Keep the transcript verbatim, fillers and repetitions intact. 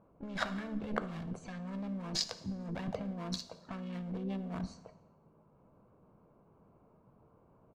میخواهند بگویند زمان ماست، نوبت ماست، آینده ماست.